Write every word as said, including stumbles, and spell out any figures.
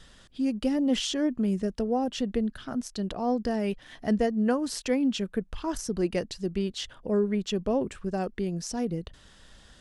He again assured me that the watch had been constant all day, and that no stranger could possibly get to the beach or reach a boat without being sighted.